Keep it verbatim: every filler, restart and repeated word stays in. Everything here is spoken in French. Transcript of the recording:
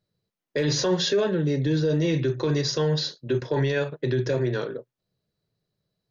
Elle sanctionne les deux années de connaissances de première et de terminale.